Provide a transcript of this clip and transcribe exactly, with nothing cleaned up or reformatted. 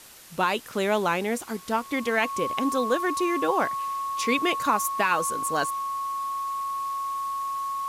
Bite Clear aligners are doctor-directed and delivered to your door. Treatment costs thousands less